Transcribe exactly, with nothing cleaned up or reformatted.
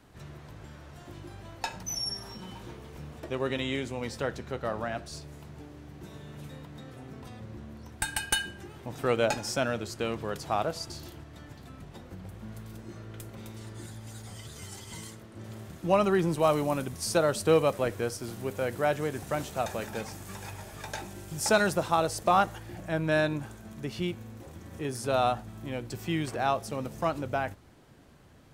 that we're going to use when we start to cook our ramps. We'll throw that in the center of the stove where it's hottest. One of the reasons why we wanted to set our stove up like this is with a graduated French top like this. The center is the hottest spot, and then the heat is uh, you know, diffused out, so in the front and the back